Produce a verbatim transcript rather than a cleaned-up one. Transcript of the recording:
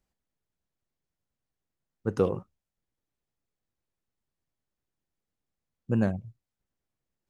Betul, benar.